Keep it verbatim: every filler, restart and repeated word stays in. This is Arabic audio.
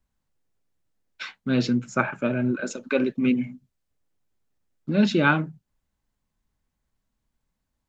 ماشي، انت صح فعلا، للاسف قلت مني. ماشي يا عم.